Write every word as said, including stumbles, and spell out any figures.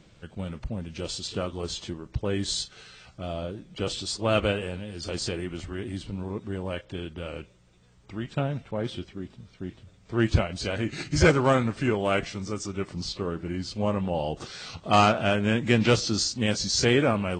when appointed Justice Douglas to replace uh, Justice Leavitt, and as I said, he was re he's been re reelected uh, three times, twice or three, three, three times. Yeah, he, he's had to run in a few elections. That's a different story, but he's won them all. Uh, and then again, Justice Nancy Seda on my